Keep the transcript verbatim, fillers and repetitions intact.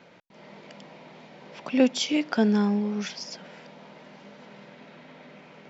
включи канал ужасов